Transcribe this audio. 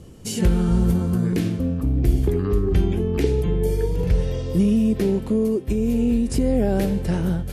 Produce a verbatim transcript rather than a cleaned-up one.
你不顾一切让它